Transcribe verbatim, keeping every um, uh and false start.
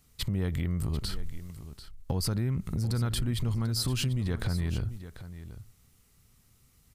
mehr geben wird. Außerdem sind da natürlich noch meine Social-Media-Kanäle.